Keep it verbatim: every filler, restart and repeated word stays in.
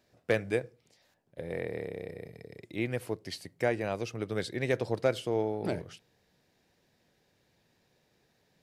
πέντε. Ε, είναι φωτιστικά για να δώσουμε λεπτομέρειες. Είναι για το χορτάρι στο. Ναι.